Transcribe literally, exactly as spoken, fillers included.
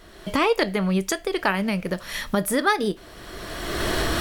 タイトルでも言っちゃってるからあれなんやけど、まあ、ズバリ